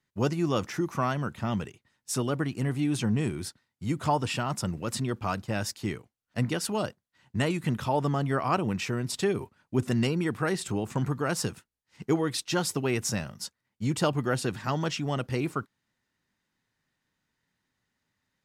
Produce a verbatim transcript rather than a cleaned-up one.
Whether you love true crime or comedy, celebrity interviews or news, you call the shots on what's in your podcast queue. And guess what? Now you can call them on your auto insurance too with the Name Your Price tool from Progressive. It works just the way it sounds. You tell Progressive how much you want to pay for